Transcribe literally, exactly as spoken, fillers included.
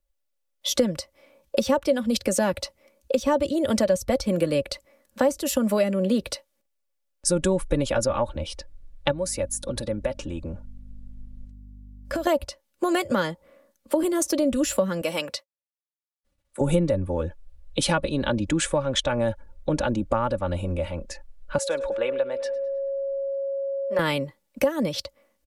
»Stimmt. Ich habe dir noch nicht gesagt. Ich habe ihn unter das Bett hingelegt. Weißt du schon, wo er nun liegt?« »So doof bin ich also auch nicht. Er muss jetzt unter dem Bett liegen.« »Korrekt. Moment mal. Wohin hast du den Duschvorhang gehängt?« »Wohin denn wohl? Ich habe ihn an die Duschvorhangstange und an die Badewanne hingehängt. Hast du ein Problem damit?« »Nein, gar nicht.